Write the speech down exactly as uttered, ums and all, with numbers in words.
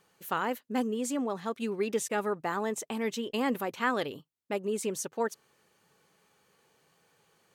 Five, magnesium will help you rediscover balance, energy, and vitality. Magnesium supports